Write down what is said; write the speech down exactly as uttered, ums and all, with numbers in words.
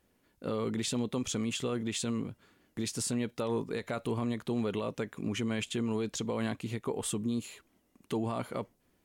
Když jsem o tom přemýšlel, když jsem, když jste se mě ptal, jaká touha mě k tomu vedla, tak můžeme ještě mluvit třeba o nějakých jako osobních touhách a